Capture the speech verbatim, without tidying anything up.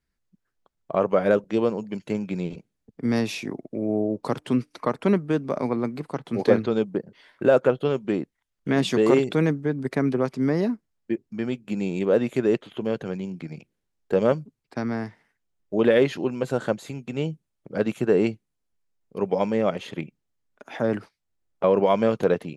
اربع علب جبن قول ب ميتين جنيه. ماشي. وكرتون كرتون البيض بقى ولا نجيب كرتونتين؟ وكرتون البيض، لا كرتون البيض ماشي. بايه؟ وكرتون البيض بكام دلوقتي؟ مية. ب مية جنيه، يبقى دي كده ايه تلتمية وتمانين جنيه. تمام. تمام. والعيش قول مثلا خمسين جنيه، يبقى دي كده ايه اربعمية وعشرين حلو. او اربعمية وتلاتين.